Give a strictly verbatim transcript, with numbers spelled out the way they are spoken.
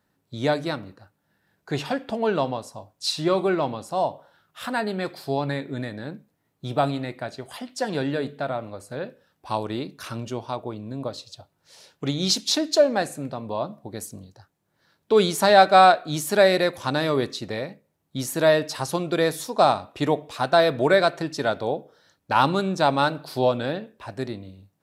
이야기합니다. 그 혈통을 넘어서, 지역을 넘어서 하나님의 구원의 은혜는 이방인에까지 활짝 열려 있다는 것을 바울이 강조하고 있는 것이죠. 우리 이십칠 절 말씀도 한번 보겠습니다. 또 이사야가 이스라엘에 관하여 외치되 이스라엘 자손들의 수가 비록 바다의 모래 같을지라도 남은 자만 구원을 받으리니.